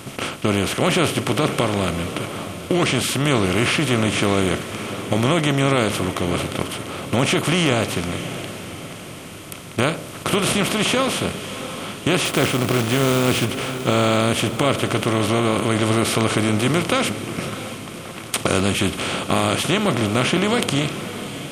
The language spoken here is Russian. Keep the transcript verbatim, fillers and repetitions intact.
Дворецкого. Он сейчас депутат парламента. Очень смелый, решительный человек. Он многим не нравится руководство Турции. Но он человек влиятельный. Да? Кто-то с ним встречался? Я считаю, что, например, значит, значит, партия, которую возглавлял Салахаддин Демиртаж, значит, а с ней могли наши леваки.